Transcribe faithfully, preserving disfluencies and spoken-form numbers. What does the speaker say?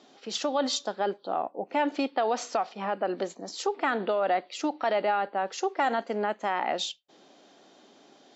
في شغل اشتغلته وكان في توسع في هذا البزنس، شو كان دورك؟ شو قراراتك؟ شو كانت النتائج؟